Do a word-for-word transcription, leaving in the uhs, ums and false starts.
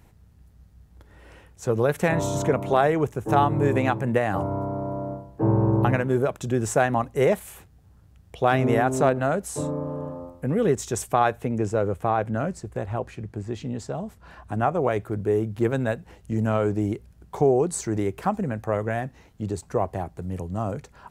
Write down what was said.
So the left hand is just going to play with the thumb moving up and down. I'm going to move up to do the same on F, playing the outside notes. And really it's just five fingers over five notes, if that helps you to position yourself. Another way could be, given that you know the chords through the accompaniment program, you just drop out the middle note.